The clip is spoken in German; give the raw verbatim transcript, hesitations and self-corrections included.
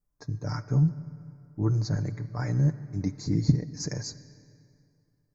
Zum Datum wurden seine Gebeine in die Kirche Ss.